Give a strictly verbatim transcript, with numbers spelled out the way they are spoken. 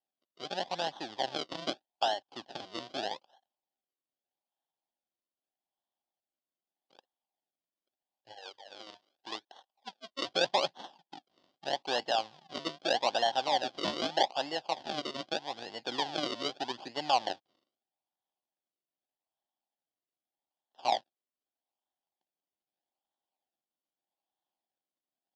你这个判断是一个是一百几层经过。น่ากลัวจังเกิดกับอะไรข้างนอกเนี่ยบอกเขาเรียกเขาเป็นผมเนี่ยจะลงมือเยอะคือเป็นซิงเกิลนอมเนี่ยครับ